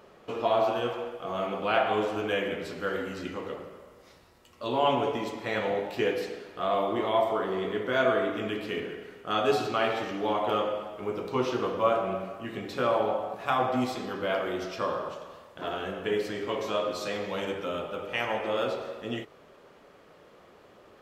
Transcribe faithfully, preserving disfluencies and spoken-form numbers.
The positive, uh, and the black goes to the negative. It's a very easy hookup. Along with these panel kits, uh, we offer a, a battery indicator. Uh, this is nice as you walk up, and with the push of a button, you can tell how decent your battery is charged. Uh, it basically hooks up the same way that the, the panel does, and you